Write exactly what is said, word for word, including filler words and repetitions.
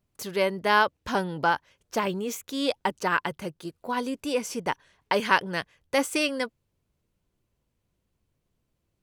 ꯔꯦꯁꯇꯣꯔꯦꯟꯠꯗ ꯐꯪꯕ ꯆꯥꯏꯅꯤꯁꯀꯤ ꯑꯆꯥ ꯑꯊꯛꯀꯤ ꯀ꯭ꯋꯥꯂꯤꯇꯤ ꯑꯁꯤꯗ ꯑꯩꯍꯥꯛꯅ ꯇꯁꯦꯡꯅ